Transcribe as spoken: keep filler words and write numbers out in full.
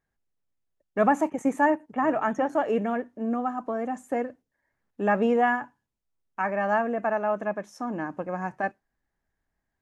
Lo que pasa es que si sabes, claro, ansioso y no, no vas a poder hacer la vida agradable para la otra persona, porque vas a estar